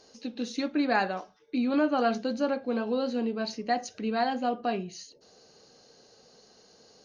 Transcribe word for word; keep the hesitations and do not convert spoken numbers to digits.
institució privada i una de les dotze reconegudes universitats privades del país.